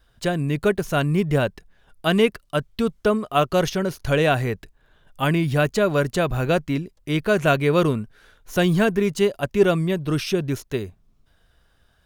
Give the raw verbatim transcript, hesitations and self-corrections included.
च्या निकट सान्निध्यात अनेक अत्युत्तम आकर्षण स्थळे आहेत आणि ह्याच्या वरच्या भागातील एका जागेवरून सह्याद्रीचे अतिरम्य दृश्य दिसते.